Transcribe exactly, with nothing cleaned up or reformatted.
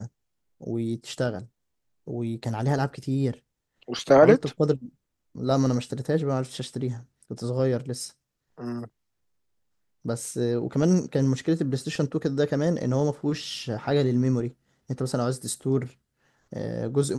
وتشتغل، وكان عليها العاب كتير. حاولت واشتغلت. بقدر. لا، ما انا ما اشتريتهاش بقى، ما عرفتش اشتريها، كنت صغير لسه. مم. بس وكمان كان مشكله البلاي ستيشن اتنين كده ده كمان ان هو ما فيهوش حاجه للميموري. انت مثلا عايز تستور آه، جزء